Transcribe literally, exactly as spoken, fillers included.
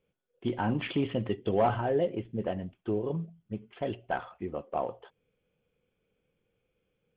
Die anschließende Torhalle ist mit einem Turm mit Zeltdach überbaut.